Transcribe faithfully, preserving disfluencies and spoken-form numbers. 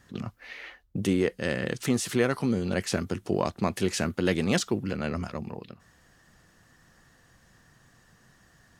Det eh, finns i flera kommuner exempel på att man till exempel lägger ner skolorna i de här områdena.